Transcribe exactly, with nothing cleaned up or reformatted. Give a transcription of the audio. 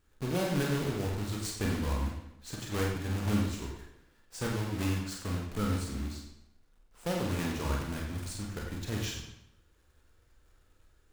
The warm middle waters of Spinbronn, situated in Holmesbrook, several leagues from Bermesons, formerly enjoyed a magnificent reputation.